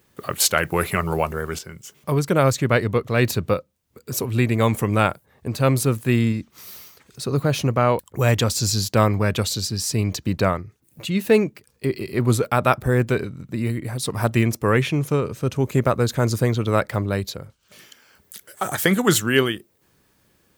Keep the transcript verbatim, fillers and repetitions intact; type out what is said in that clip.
I've stayed working on Rwanda ever since. I was going to ask you about your book later, but sort of leading on from that, in terms of the sort of the question about where justice is done, where justice is seen to be done, do you think it, it was at that period that, that you sort of had the inspiration for, for talking about those kinds of things, or did that come later? I think it was really